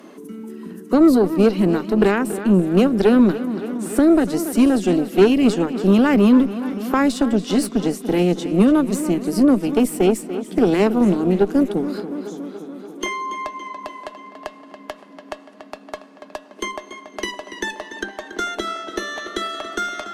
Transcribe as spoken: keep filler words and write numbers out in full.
Vamos ouvir Renato Braz em Meu Drama, samba de Silas de Oliveira e Joaquim Hilarindo, faixa do disco de estreia de mil novecentos e noventa e seis, que leva o nome do cantor.